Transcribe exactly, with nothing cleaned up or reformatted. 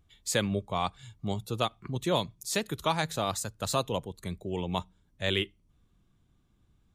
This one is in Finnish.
sen mukaan. Mutta tota, mut joo, seitsemänkymmentäkahdeksan astetta satulaputken kulma, eli